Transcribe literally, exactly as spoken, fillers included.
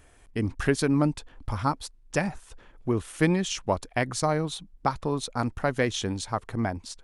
Imprisonment, perhaps death, will finish what exiles, battles, and privations have commenced.